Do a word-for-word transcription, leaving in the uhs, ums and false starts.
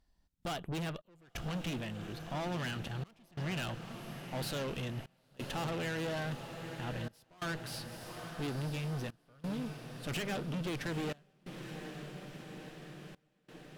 But we have over twenty venues all around town, not just in Reno, also in Lake Tahoe area, out in Sparks. We have new games in Fernley. So check out D J Trivia